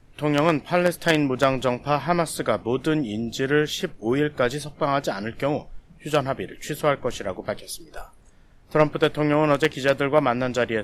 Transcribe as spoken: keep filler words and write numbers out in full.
대통령은 팔레스타인 무장정파 하마스가 모든 인질을 십오 일까지 석방하지 않을 경우 휴전 합의를 취소할 것이라고 밝혔습니다. 트럼프 대통령은 어제 기자들과 만난 자리에